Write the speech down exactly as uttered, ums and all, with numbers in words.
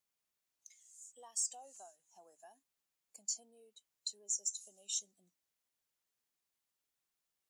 Lastovo, however, continued to resist Venetian